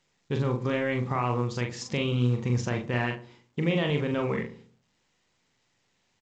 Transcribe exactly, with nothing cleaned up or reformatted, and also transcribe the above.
there's no glaring problems like staining and things like that. You may not even know where